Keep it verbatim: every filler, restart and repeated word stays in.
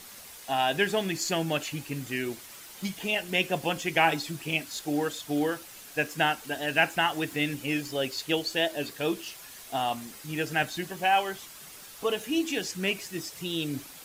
Uh, there's only so much he can do. He can't make a bunch of guys who can't score score. That's not that's not within his like skill set as a coach. Um, he doesn't have superpowers. But if he just makes this team